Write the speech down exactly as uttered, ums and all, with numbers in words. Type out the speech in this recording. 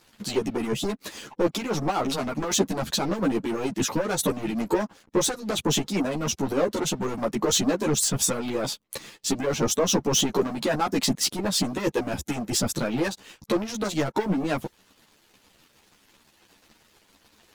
για την περιοχή, ο κύριος Μάρλς αναγνώρισε την αυξανόμενη επιρροή της χώρας στον Ειρηνικό, προσθέτοντας πως η Κίνα είναι ο σπουδαιότερος εμπορευματικός συνεταίρος της Αυστραλίας. Συμπλήρωσε ωστόσο πως η οικονομική ανάπτυξη της Κίνας συνδέεται με αυτήν της Αυστραλίας, τονίζοντας για ακόμη μία